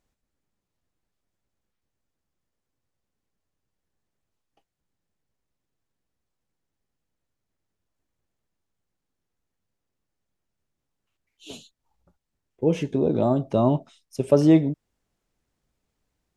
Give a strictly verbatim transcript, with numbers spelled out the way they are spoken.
Poxa, que legal. Então, você fazia.